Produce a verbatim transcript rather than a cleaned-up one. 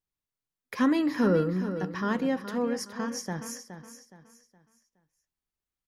Coming home, a party of tourists passed us.